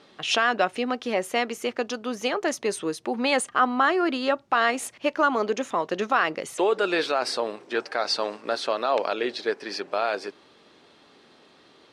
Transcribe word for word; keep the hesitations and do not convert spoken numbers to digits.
Machado afirma que recebe cerca de duzentas pessoas por mês, a maioria pais, reclamando de falta de vagas. Toda a legislação de educação nacional, a Lei de Diretriz e Base,